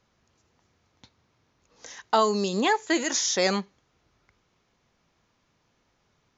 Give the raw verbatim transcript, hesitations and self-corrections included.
а у меня совершен